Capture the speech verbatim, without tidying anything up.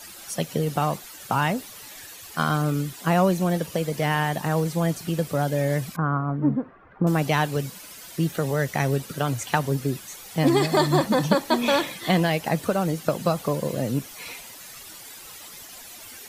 It's like about five. Um, I always wanted to play the dad. I always wanted to be the brother. Um, when my dad would leave for work, I would put on his cowboy boots and, and, and like I put on his belt buckle and